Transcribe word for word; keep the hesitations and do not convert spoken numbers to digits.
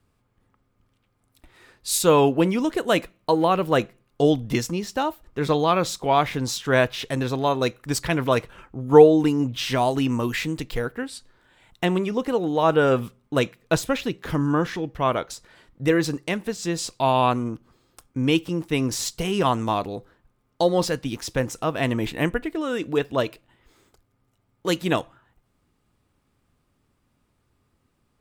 So when you look at like a lot of like old Disney stuff, there's a lot of squash and stretch, and there's a lot of like this kind of like rolling, jolly motion to characters. And when you look at a lot of like, especially commercial products, there is an emphasis on making things stay on model almost at the expense of animation. And particularly with like, like, you know,